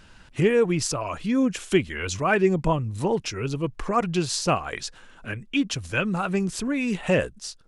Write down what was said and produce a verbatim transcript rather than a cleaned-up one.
Here we saw huge figures riding upon vultures of a prodigious size, and each of them having three heads.